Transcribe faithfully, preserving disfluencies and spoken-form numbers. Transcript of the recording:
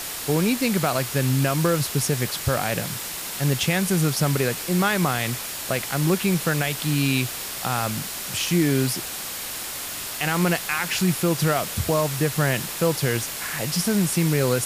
But when you think about like the number of specifics per item and the chances of somebody, like in my mind, like I'm looking for Nike um, shoes and I'm going to actually filter out twelve different filters, it just doesn't seem realistic.